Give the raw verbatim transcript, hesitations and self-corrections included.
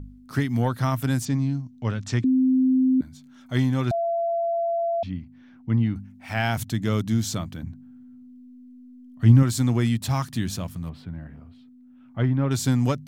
create more confidence in you, or to take confidence? Are you notice when you have to go do something? Are you noticing the way you talk to yourself in those scenarios? Are you noticing what